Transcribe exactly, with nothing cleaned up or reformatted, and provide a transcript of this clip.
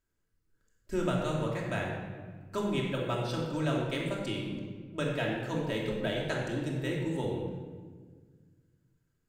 Thưa bà con và các bạn, công nghiệp đồng bằng sông Cửu Long kém phát triển, bên cạnh không thể thúc đẩy tăng trưởng kinh tế của vùng.